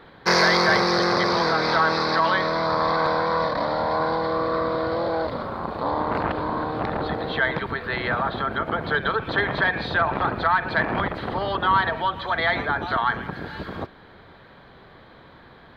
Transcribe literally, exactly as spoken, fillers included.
Change up with the uh, last one, but to another two tenths off that time, ten point four nine at one twenty-eight that time.